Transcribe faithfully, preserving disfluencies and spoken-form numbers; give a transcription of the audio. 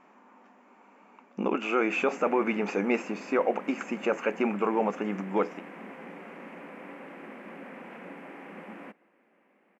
Ну, Джо, еще с тобой увидимся. Вместе все об их сейчас хотим к другому сходить в гости.